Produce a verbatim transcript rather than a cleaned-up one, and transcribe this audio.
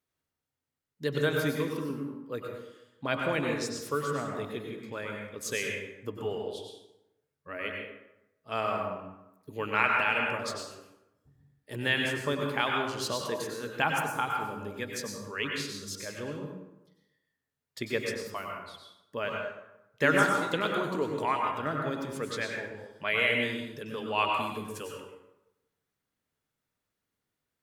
Yeah, but then if we go through, like, my point is, the first round they could be playing, let's say, the Bulls, right? Um, who are not that impressive. And then if you're playing the Cowboys or Celtics, that's the path for them. They get some breaks in the scheduling to get to the finals. But they're not they're not going through a gauntlet. They're not going through, for example, Miami, then Milwaukee, then Philly.